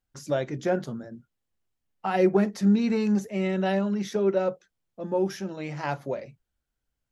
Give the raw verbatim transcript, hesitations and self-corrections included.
like a gentleman. I went to meetings and I only showed up emotionally halfway.